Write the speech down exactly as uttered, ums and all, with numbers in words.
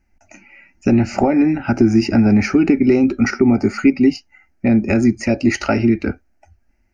Seine Freundin hatte sich an seine Schulter gelehnt und schlummerte friedlich, während er sie zärtlich streichelte.